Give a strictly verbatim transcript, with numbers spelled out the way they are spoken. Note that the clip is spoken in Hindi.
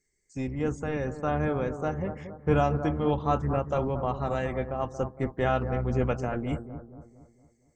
सीरियस है, ऐसा है वैसा है। फिर अंतिम में वो हाथ हिलाता हुआ बाहर आएगा कि आप सबके प्यार ने मुझे बचा लिया।